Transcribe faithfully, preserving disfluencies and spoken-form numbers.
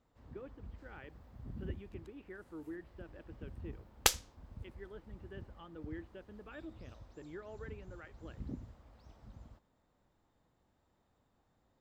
go subscribe so that you can be here for Weird Stuff Episode two. If you're listening to this on the Weird Stuff in the Bible channel, then you're already in the right place.